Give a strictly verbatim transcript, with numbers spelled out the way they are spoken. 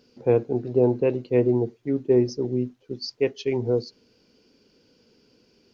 Pad and began dedicating a few days a week to sketching her sketches.